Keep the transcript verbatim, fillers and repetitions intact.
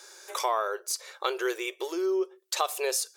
cards under the blue toughness